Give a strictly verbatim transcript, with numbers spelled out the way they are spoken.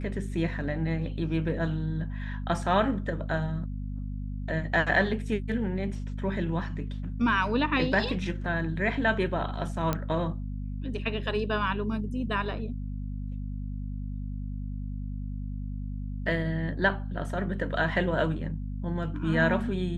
كانت السياحة، لأن بيبقى الأسعار بتبقى آه، أقل كتير من إن أنت تروحي لوحدك يعني. معقولة حقيقي؟ الباكج بتاع الرحلة بيبقى أسعار اه دي حاجة غريبة، معلومة جديدة عليا. آه، لا الأسعار بتبقى حلوة قوي يعني، هما اه بيعرفوا